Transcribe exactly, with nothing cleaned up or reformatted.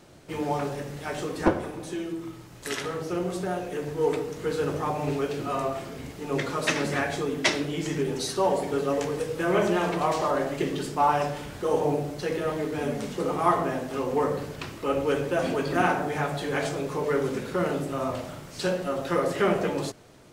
you want to actually tap into the current thermostat, it will present a problem with uh, you know, customers actually being easy to install, because otherwise, right now with our product, you can just buy it, go home, take it out of your bed, put it on our bed, it'll work. But with that, with that, we have to actually incorporate with the current uh, uh, current, current thermostat.